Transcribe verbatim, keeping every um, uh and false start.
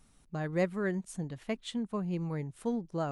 My reverence and affection for him were in full glow.